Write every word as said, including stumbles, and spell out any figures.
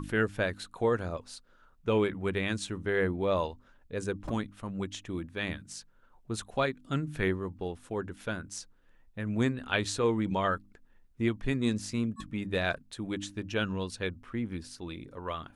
Fairfax Courthouse, though it would answer very well as a point from which to advance, was quite unfavorable for defense, and when I so remarked, the opinion seemed to be that to which the generals had previously arrived.